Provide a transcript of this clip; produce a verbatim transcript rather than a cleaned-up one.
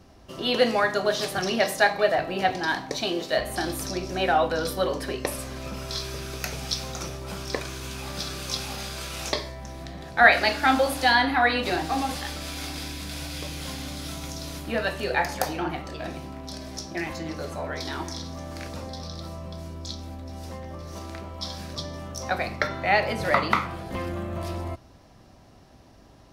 Even more delicious, and we have stuck with it. We have not changed it since we've made all those little tweaks. All right, my crumble's done. How are you doing? Almost done. You have a few extra. You don't have to. I mean, you don't have to do those all right now. Okay, that is ready.